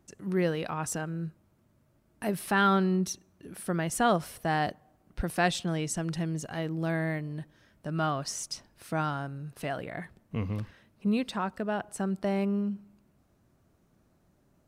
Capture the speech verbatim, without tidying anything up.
really awesome. I've found for myself that professionally, sometimes I learn the most from failure. Mm-hmm. Can you talk about something